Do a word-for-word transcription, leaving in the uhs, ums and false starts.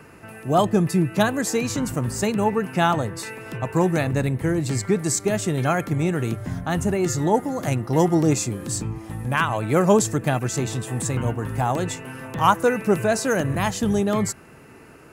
Welcome to Conversations from Saint Norbert College, a program that encourages good discussion in our community on today's local and global issues. Now, your host for Conversations from Saint Norbert College, author, professor, and nationally known